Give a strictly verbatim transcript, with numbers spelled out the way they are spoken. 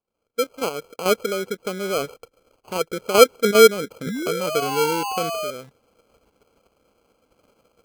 The past isolated from the rest, had decided to no nonsense another in the new frontier.